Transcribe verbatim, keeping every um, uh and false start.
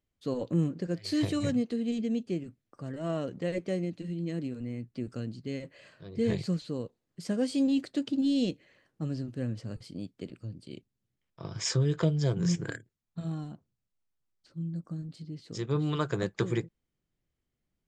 そう、うん。だからはい通常はネッはいはい。トフリで見てるから、だいたいネットフリにあるよねっていう感じで、で、はいはい。そうそう、探しに行くときに、アマゾンプライム探しに行ってる感じ。あ、そういう感じなんですね。うん。ああ、そんな感じです、自分もなんか私。ネットフリあと、